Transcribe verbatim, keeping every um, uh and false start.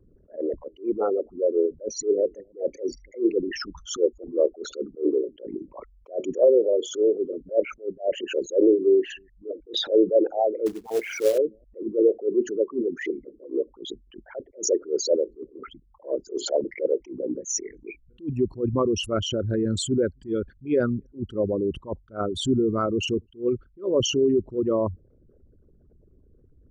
ennek a témának, amiről beszélhetek, mert ez engem is sokszor foglalkoztat gondolataimban. Tehát itt arról van szó, hogy a versmondás és a zenélés összhangban áll egymással, de ugyanakkor micsoda különbségek vannak közöttük. Hát ezekről szeretnék most az összhang keretében beszélni. Tudjuk, hogy Marosvásárhelyen születtél, milyen útravalót kaptál szülővárosodtól. Javasoljuk, hogy a